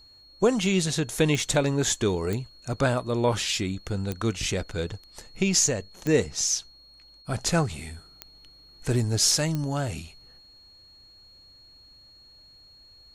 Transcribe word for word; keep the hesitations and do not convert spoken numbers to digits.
When Jesus had finished telling the story about the lost sheep and the good shepherd, he said this, "I tell you that in the same way